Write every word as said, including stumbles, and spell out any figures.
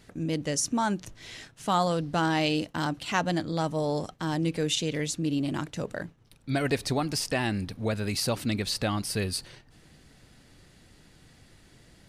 mid this month, followed by uh, cabinet-level uh, negotiators meeting in October. Meredith, to understand whether the softening of stances